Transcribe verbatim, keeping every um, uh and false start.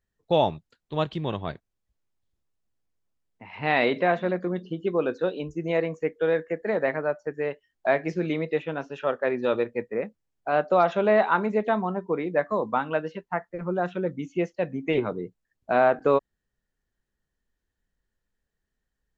কম। তোমার কি মনে হয়? হ্যাঁ, এটা আসলে তুমি ঠিকই বলেছো। ইঞ্জিনিয়ারিং সেক্টরের ক্ষেত্রে দেখা যাচ্ছে যে আহ, কিছু লিমিটেশন আছে সরকারি জবের ক্ষেত্রে। আহ, তো আসলে আমি যেটা মনে করি, দেখো বাংলাদেশে থাকতে হলে আসলে বিসিএস টা দিতেই হবে। আহ, তো